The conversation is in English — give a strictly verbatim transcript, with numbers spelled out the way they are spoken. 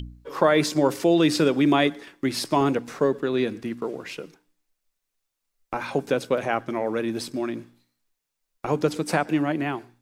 Christ more fully so that we might respond appropriately in deeper worship. I hope that's what happened already this morning. I hope that's what's happening right now.